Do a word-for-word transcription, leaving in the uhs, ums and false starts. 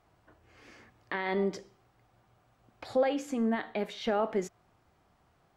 and placing that F sharp is